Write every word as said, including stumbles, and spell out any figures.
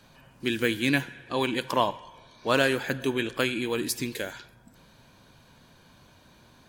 بالبينة أو الإقرار، ولا يحد بالقيء والاستنكاح.